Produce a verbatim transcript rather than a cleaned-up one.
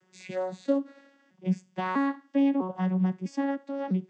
Delicioso está, pero aromatizada toda mi